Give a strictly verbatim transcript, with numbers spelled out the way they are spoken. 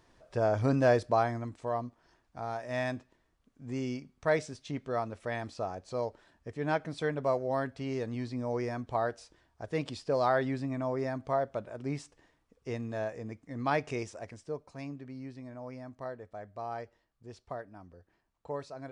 uh, Hyundai is buying them from, uh, and the price is cheaper on the Fram side. So if you're not concerned about warranty and using O E M parts, I think you still are using an O E M part, but at least in uh, in, the, in my case, I can still claim to be using an O E M part if I buy this part number. Of course, I'm going